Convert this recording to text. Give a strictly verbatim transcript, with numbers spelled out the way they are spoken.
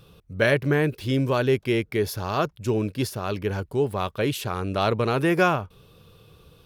Bat main theme والے cake کے ساتھ جو ان کی سالگرہ کو واقعی شاندار بنا دے گا۔